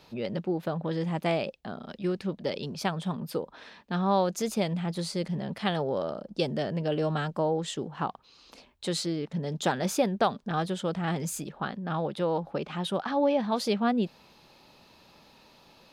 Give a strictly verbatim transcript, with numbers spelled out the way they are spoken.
员的部分，或是他在呃 YouTube 的影像创作。然后之前他就是可能看了我演的那个流麻沟十五号，就是可能转了限动，然后就说他很喜欢，然后我就回他说啊，我也好喜欢你